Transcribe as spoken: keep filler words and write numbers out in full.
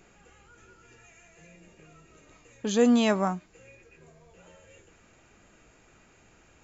женева